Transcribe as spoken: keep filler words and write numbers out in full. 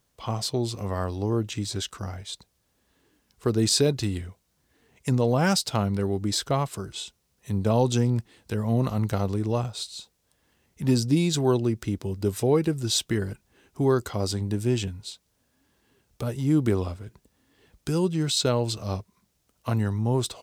apostles of our Lord Jesus Christ. For they said to you, in the last time there will be scoffers, indulging their own ungodly lusts. It is these worldly people, devoid of the Spirit, who are causing divisions. But you, beloved, build yourselves up on your most